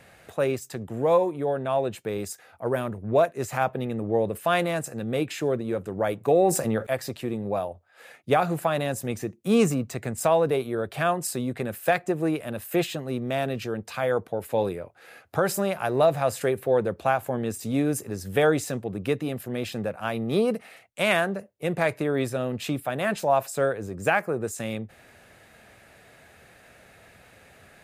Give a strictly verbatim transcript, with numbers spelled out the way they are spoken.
place to grow your knowledge base around what is happening in the world of finance and to make sure that you have the right goals and you're executing well. Yahoo Finance makes it easy to consolidate your accounts so you can effectively and efficiently manage your entire portfolio. Personally, I love how straightforward their platform is to use. It is very simple to get the information that I need, and Impact Theory's own chief financial officer is exactly the same.